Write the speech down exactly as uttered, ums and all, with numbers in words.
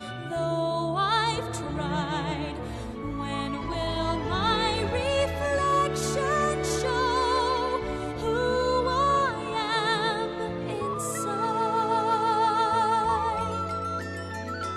Though I've tried, when will my reflection show who I am inside?